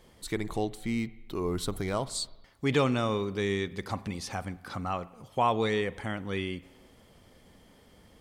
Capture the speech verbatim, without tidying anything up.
is getting cold feet or something else? We don't know. The, the companies haven't come out. Huawei apparently